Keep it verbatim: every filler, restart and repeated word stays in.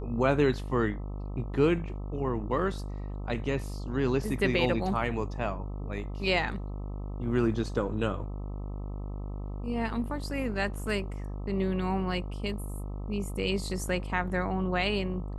whether it's for good or worse, I guess realistically only time will tell. Like, yeah, you really just don't know. Yeah, unfortunately, that's like the new norm. Like, kids these days just like have their own way, and